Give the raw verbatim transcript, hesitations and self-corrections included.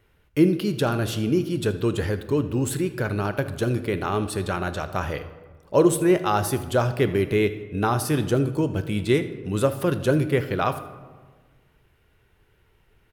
ان کی جانشینی کی جدوجہد کو دوسری کرناٹک جنگ کے نام سے جانا جاتا ہے اور اس نے آصف جاہ کے بیٹے ناصر جنگ کو بھتیجے مظفر جنگ کے خلاف